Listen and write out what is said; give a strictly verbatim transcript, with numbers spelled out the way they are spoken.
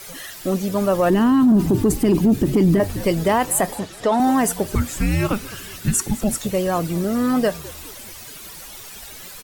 On dit, bon, bah voilà, on nous propose tel groupe, telle date ou telle date, ça coûte tant, est-ce qu'on peut le faire? Est-ce qu'on pense qu'il va y avoir du monde?